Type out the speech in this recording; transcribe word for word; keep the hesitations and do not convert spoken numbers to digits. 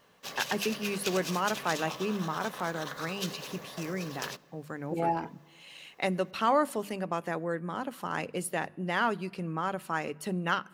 I I think you used the word "modified," like, we modified our brain to keep hearing that over and over Yeah. again. And the powerful thing about that word "modify" is that now you can modify it to not